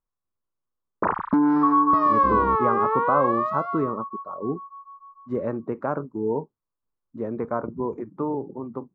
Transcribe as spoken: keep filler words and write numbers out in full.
Gitu. Yang aku tahu, satu yang aku tahu, J N T Cargo, J N T Cargo itu untuk